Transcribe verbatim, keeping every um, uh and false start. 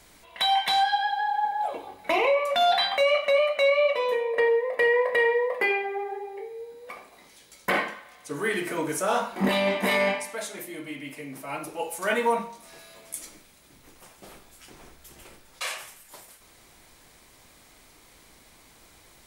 It's a really cool guitar, especially for you B B King fans, but for anyone.